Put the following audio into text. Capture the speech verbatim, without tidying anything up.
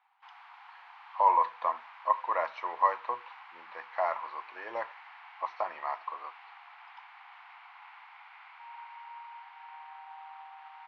Hallottam, akkorát sóhajtott, mint egy kárhozott lélek, aztán imádkozott.